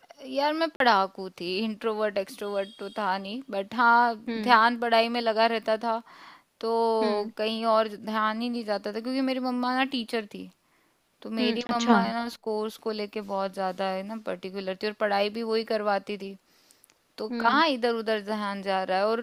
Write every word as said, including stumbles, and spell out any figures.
यार मैं पढ़ाकू थी, इंट्रोवर्ट एक्सट्रोवर्ट तो था नहीं, बट हाँ हम्म। ध्यान पढ़ाई में लगा रहता था। तो हम्म। कहीं और ध्यान ही नहीं जाता था, क्योंकि मेरी मम्मा ना टीचर थी। तो हम्म। मेरी अच्छा। मम्मा है ना उस कोर्स को लेके बहुत ज्यादा है ना पर्टिकुलर थी, और पढ़ाई भी वही करवाती थी। तो हम्म। कहाँ इधर उधर ध्यान जा रहा है। और